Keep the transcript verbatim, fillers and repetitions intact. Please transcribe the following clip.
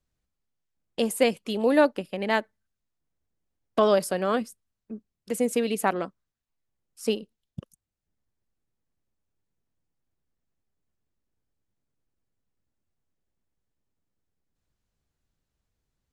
ese estímulo que genera todo eso, ¿no? Es desensibilizarlo. Sí.